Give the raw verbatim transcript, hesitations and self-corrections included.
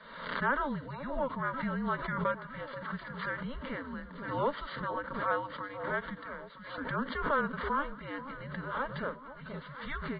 Not only will you walk around feeling like you're about to pass a twisted sardine can lid, you'll also smell like a pile of burning tractor tires. So don't jump out of the frying pan and into the hot tub, because if you get